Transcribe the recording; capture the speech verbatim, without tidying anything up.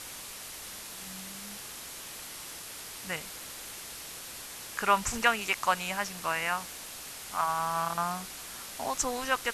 네. 그런 풍경이겠거니 하신 거예요? 아, 어, 좋으셨겠다.